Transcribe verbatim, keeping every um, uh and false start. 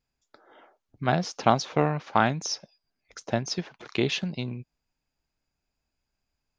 Mass transfer finds extensive application in